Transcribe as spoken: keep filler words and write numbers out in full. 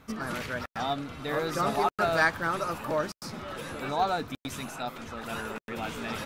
right now. Um, there's oh, a lot of background, of course. There's a lot of desync stuff until I realized that